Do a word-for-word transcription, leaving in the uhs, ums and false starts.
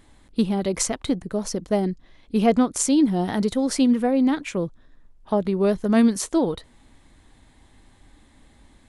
He had accepted the gossip then. He had not seen her, and it all seemed very natural, hardly worth a moment's thought.